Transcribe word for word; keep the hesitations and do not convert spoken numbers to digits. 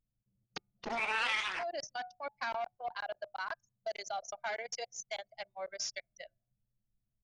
Code is much more powerful out of the box, but is also harder to extend and more restrictive.